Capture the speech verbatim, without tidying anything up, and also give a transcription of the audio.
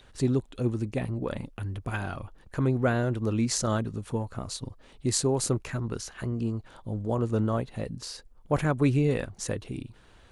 as he looked over the gangway and bow. Coming round on the lee side of the forecastle, he saw some canvas hanging on one of the knight heads. "What have we here?" said he.